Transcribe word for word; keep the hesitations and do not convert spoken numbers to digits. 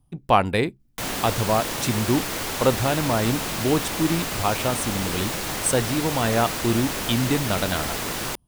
പാണ്ഡെ അഥവാ ചിന്തു പ്രധാനമായും ഭോജ്പുരി ഭാഷാ സിനിമകളിൽ സജീവമായ ഒരു ഇന്ത്യൻ നടനാണ്.